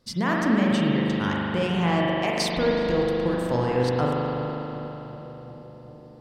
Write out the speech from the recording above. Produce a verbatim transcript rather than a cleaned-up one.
Not to mention your time. They have expert-built portfolios of